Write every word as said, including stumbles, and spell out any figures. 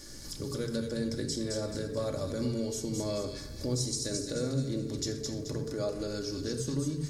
lucrările pe întreținerea de bar. Avem o sumă consistentă din bugetul propriu al județului.